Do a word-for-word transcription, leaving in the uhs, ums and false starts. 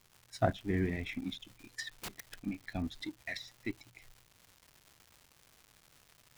Such variation is to be expected when it comes to aesthetic.